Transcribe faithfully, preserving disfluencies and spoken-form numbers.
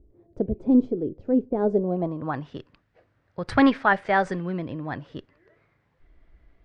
to potentially three thousand women in one hit, or twenty-five thousand women in one hit.